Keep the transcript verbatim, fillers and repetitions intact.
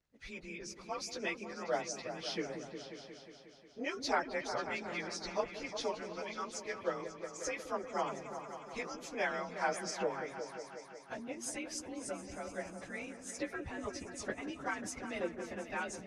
P D is close to making an arrest in the shooting. New tactics are being used to help keep children living on Skid Row safe from crime. Caitlin Finero has the story. A new Safe School Zone program creates stiffer penalties for any crimes committed within a thousand